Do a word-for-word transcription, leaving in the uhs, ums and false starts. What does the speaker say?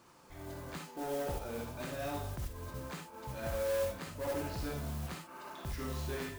for uh, N L, uh, Robinson, Trusty,